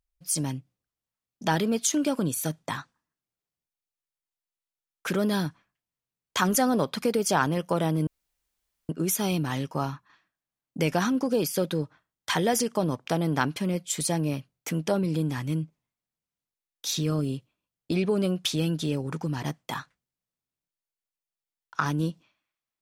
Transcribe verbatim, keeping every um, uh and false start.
했지만 나름의 충격은 있었다. 그러나 당장은 어떻게 되지 않을 거라는 의사의 말과 내가 한국에 있어도 달라질 건 없다는 남편의 주장에 등 떠밀린 나는 기어이 일본행 비행기에 오르고 말았다. 아니,